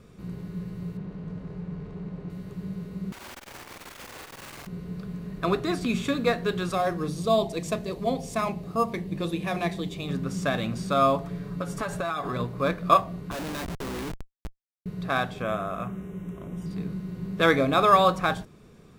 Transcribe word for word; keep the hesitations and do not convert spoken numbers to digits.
And with this, you should get the desired results, except it won't sound perfect because we haven't actually changed the settings. So let's test that out real quick. Oh, I didn't actually attach, uh, let's do, there we go. Now they're all attached.